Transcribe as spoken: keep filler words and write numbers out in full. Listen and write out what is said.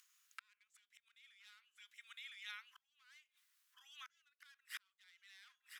อ่านหนังสือพิมพ์วันนี้หรือยังสือพิมพ์วันนี้หรือยังรู้ไหมรู้ไหมเรื่องนั้นกลายเป็นข่าวใหญ่ไปแล้วข่